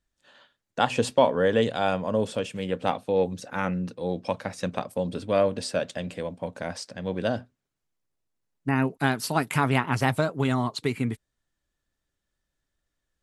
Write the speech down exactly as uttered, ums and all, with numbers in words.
That's your spot, really, um, on all social media platforms and all podcasting platforms as well. Just search M K one Podcast and we'll be there. Now, uh, slight caveat as ever, we are speaking before